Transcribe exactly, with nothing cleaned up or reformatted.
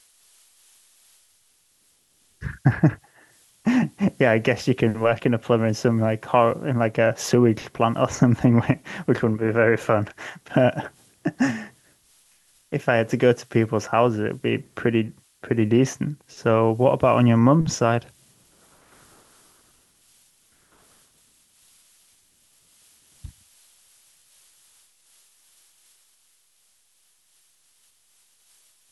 Yeah, I guess you can work in a plumber in some like hor in like a sewage plant or something, which wouldn't be very fun. But if I had to go to people's houses, it'd be pretty pretty decent. So what about on your mum's side?